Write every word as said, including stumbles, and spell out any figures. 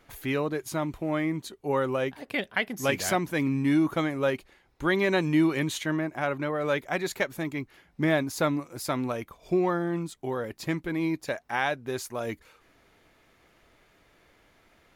field at some point, or like I can I can see like that. Something new coming, like bring in a new instrument out of nowhere. Like I just kept thinking, man, some some like horns or a timpani to add this like